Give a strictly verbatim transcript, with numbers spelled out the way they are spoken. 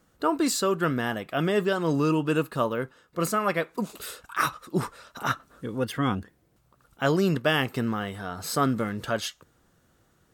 Don't be so dramatic. I may have gotten a little bit of color, but it's not like I... Ooh, ah, ooh, ah. What's wrong? I leaned back and my uh, sunburn touched...